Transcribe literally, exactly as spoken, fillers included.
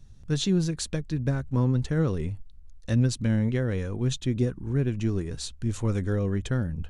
But she was expected back momentarily, and Miss Berengaria wished to get rid of Julius before the girl returned.